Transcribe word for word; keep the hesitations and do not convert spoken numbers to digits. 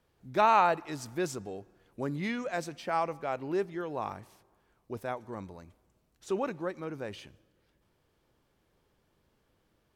God is visible when you, as a child of God, live your life without grumbling. So what a great motivation.